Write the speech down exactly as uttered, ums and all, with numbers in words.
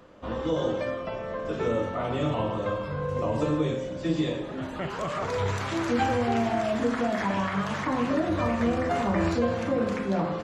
能够这个百年好合，老生贵子，谢谢。谢谢谢谢大家，百年好合，老生贵子哦。